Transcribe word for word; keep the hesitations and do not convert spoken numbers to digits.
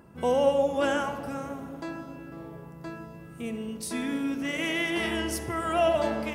Oh, welcome into this broken